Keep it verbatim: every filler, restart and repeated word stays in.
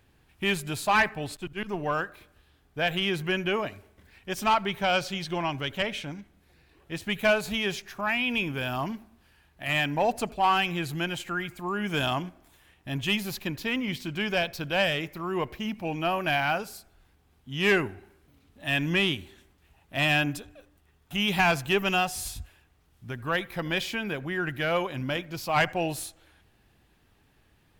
his disciples to do the work that he has been doing. It's not because he's going on vacation. It's because he is training them and multiplying his ministry through them. And Jesus continues to do that today through a people known as you and me. And he has given us the Great Commission that we are to go and make disciples